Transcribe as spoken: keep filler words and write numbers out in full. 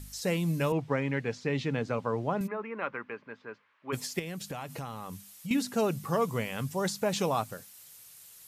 Same no-brainer decision as over one million other businesses with Stamps dot com. Use code PROGRAM for a special offer.